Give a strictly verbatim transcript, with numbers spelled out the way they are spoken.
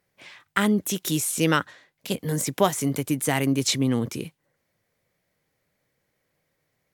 antichissima, che non si può sintetizzare in dieci minuti.